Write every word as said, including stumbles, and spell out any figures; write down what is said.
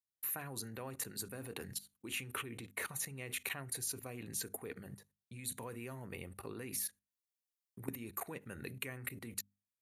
thousand items of evidence, which included cutting-edge counter-surveillance equipment used by the army and police. With the equipment that gang could do